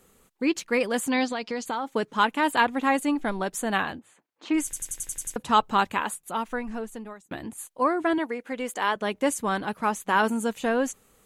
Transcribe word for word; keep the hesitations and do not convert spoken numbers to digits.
Reach great listeners like yourself with podcast advertising from Libsyn Ads. Choose top podcasts offering host endorsements, or run a reproduced ad like this one across thousands of shows